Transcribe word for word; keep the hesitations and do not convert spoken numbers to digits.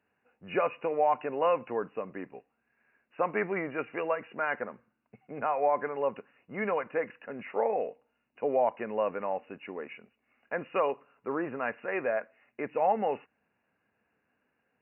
just to walk in love towards some people. Some people you just feel like smacking them, not walking in love. To, you know it takes control to walk in love in all situations. And so the reason I say that, it's almost